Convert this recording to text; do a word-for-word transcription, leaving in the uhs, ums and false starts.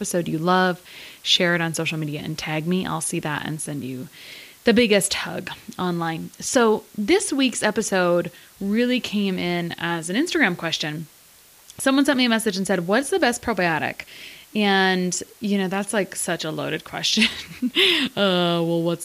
episode you love, share it on social media and tag me. I'll see that and send you the biggest hug online. So this week's episode really came in as an Instagram question. Someone sent me a message and said, what's the best probiotic? And, you know, that's like such a loaded question. uh, well, what's